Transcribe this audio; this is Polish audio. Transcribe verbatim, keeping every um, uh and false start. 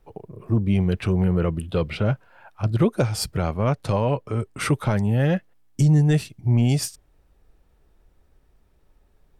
lubimy, czy umiemy robić dobrze. A druga sprawa to szukanie innych miejsc